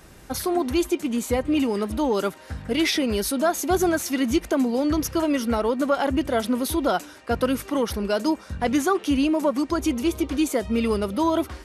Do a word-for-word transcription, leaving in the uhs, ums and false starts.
сумму двести пятьдесят миллионов долларов. Решение суда связано с вердиктом Лондонского международного арбитражного суда, который в прошлом году обязал Керимова выплатить двести пятьдесят миллионов долларов